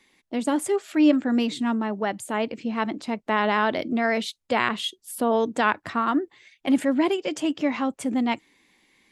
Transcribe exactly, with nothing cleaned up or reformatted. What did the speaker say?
There's also free information on my website if you haven't checked that out at nourish dash soul dot com. And if you're ready to take your health to the next